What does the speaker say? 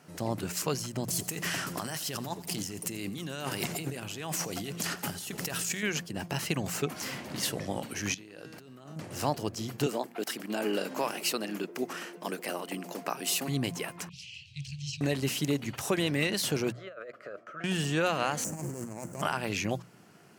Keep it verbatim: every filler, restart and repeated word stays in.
de fausses identités en affirmant qu'ils étaient mineurs et hébergés en foyer. Un subterfuge qui n'a pas fait long feu. Ils seront jugés demain, vendredi, devant le tribunal correctionnel de Pau dans le cadre d'une comparution immédiate. Le traditionnel défilé du premier mai ce jeudi avec plusieurs rassemblements dans la région.